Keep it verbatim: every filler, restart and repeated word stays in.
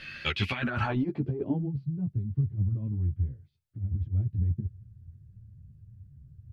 Now, to find out how you can pay almost nothing for covered auto repairs, drivers who activate this